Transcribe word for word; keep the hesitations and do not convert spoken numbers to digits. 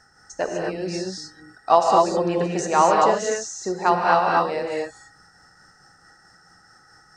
that we use. Also, we will need a physiologist to help out with